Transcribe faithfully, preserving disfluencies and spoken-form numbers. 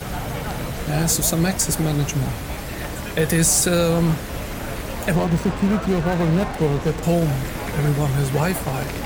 Yeah, so some access management. It is um, about the security of our network at home. Everyone has Wi-Fi.